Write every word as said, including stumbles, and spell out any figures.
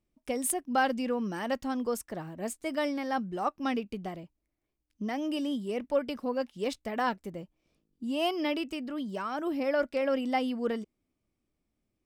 ಕೆಲ್ಸಕ್ ಬಾರ್ದಿರೋ ಮ್ಯಾರಥಾನ್‌ಗೋಸ್ಕರ ರಸ್ತೆಗಳ್ನೆಲ್ಲ ಬ್ಲಾಕ್ ಮಾಡಿಟ್ಟಿದಾರೆ. ನಂಗಿಲ್ಲಿ ಏರ್ಪೋರ್ಟಿಗ್ ಹೋಗಕ್ ಎಷ್ಟ್ ತಡ ಆಗ್ತಿದೆ, ಏನ್ ನಡೀತಿದ್ರೂ ಯಾರೂ ಹೇಳೋರ್ ಕೇಳೋರ್ ಇಲ್ಲ ಈ ಊರಲ್ಲಿ.